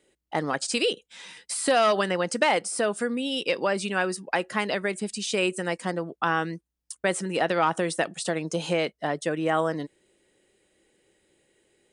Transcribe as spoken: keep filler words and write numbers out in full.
and watch T V. So when they went to bed. So for me, it was, you know, I was, I kind of read Fifty Shades, and I kind of um, read some of the other authors that were starting to hit, uh, Jody Ellen and